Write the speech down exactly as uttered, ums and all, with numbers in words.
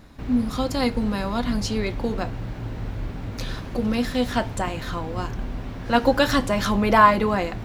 มึงเข้าใจกูไหมว่าทั้งชีวิตกูแบบกูไม่เคยขัดใจเขาอะแล้วกูก็ขัดใจเขาไม่ได้ด้วยอะ